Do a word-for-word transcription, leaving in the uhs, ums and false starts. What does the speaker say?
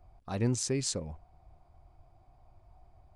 I didn't say so.